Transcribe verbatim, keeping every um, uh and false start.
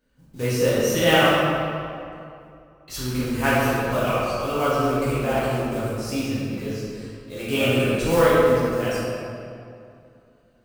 They said, sit down so we can have this in the playoffs. Otherwise, when we came back, he would have done the season because in a game, he could have tore it into the test.